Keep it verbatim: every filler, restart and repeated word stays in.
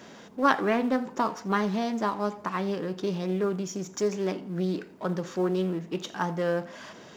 What random talks, my hands are all tired okay hello this is just like we on the phoning with each other